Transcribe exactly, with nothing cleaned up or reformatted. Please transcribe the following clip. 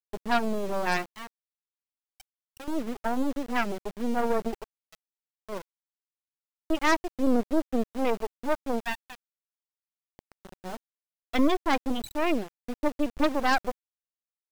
to tell me where I am. Easy only to tell me that you know where the order is. The African magician here is looking back at and this I can assure you, because he figured out the